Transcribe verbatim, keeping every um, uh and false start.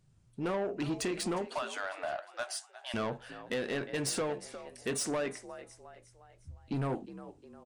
No, he takes no pleasure in that. That's, you know, and, and, and so it's like, you know,